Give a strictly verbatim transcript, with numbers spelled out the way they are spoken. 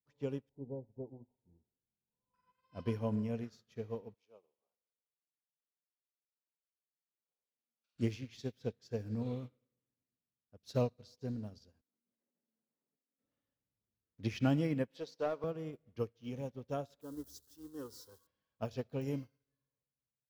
chtěli přivést do úcty, aby ho měli z čeho obžalovat. Ježíš se však sehnul a psal prstem na zem. Když na něj nepřestávali dotírat otázkami, vzpřímil se a řekl jim,